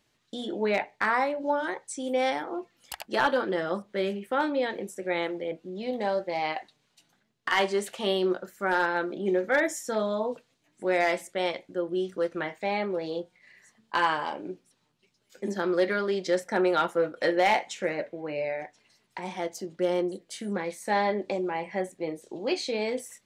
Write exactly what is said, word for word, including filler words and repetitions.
eat where I want, you know. Y'all don't know, but if you follow me on Instagram, then you know that I just came from Universal, where I spent the week with my family. Um, and so I'm literally just coming off of that trip where I had to bend to my son and my husband's wishes